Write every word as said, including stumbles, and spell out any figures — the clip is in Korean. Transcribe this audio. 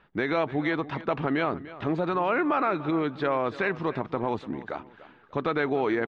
내가 보기에도 답답하면 당사자는 얼마나 그 저 셀프로 답답하겠습니까? 걷다 대고 예